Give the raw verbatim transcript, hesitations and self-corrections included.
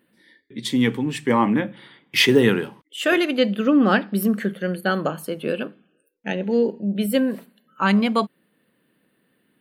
için yapılmış bir hamle işe de yarıyor. Şöyle bir de durum var. Bizim kültürümüzden bahsediyorum. Yani bu bizim anne baba